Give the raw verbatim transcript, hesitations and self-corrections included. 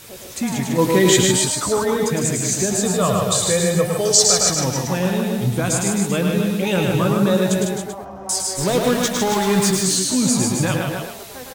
Strategic Locations. Corient has extensive knowledge spanning the full spectrum of planning, investing, lending, and money management. Leverage Corient's exclusive network.